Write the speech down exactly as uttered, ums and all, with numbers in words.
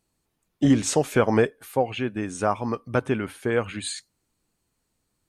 Ils s'enfermaient, forgeaient des armes, battaient le fer jusqu'